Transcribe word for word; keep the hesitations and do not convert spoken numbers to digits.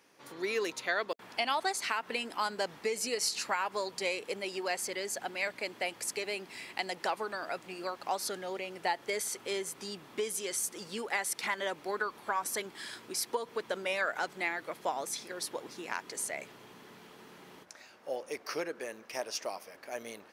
really terrible. And all this happening on the busiest travel day in the U S It is American Thanksgiving, and the governor of New York also noting that this is the busiest U S Canada border crossing. We spoke with the mayor of Niagara Falls. Here's what he had to say. Well, it could have been catastrophic. I mean,